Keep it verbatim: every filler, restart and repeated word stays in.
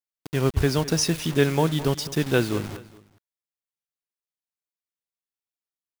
Il représente assez fidèlement l'identité de la zone.